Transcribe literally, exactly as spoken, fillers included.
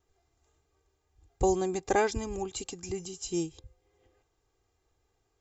полнометражные мультики для детей